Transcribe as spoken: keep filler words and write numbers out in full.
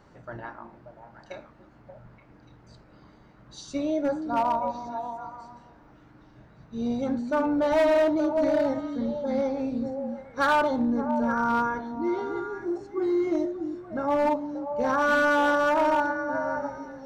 for now, but um, I can't. She was lost in so many different ways, out in the darkness with no guide.